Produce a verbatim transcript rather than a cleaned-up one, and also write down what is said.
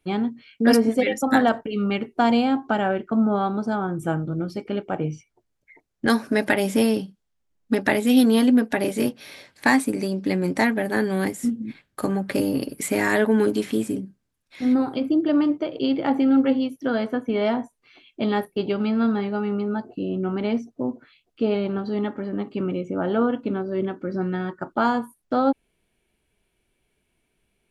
mañana, los pero sí sería primeros como pasos. la primer tarea para ver cómo vamos avanzando. No sé qué le parece. No, me parece, me parece genial y me parece fácil de implementar, ¿verdad? No es Ujú. como que sea algo muy difícil. No, es simplemente ir haciendo un registro de esas ideas en las que yo misma me digo a mí misma que no merezco, que no soy una persona que merece valor, que no soy una persona capaz, todo